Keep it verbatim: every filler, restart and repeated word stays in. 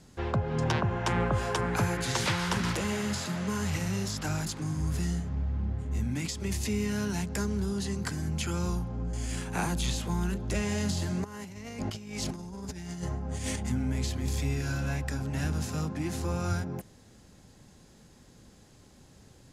I just wanna dance and my head starts moving. It makes me feel like I'm losing control. I just wanna dance and my head keeps moving. It makes me feel like I've never felt before.